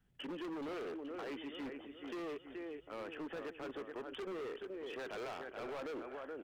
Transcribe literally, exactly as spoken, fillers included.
김정은을 아이씨씨 국제 어, 형사재판소 법정에 제해달라라고 하는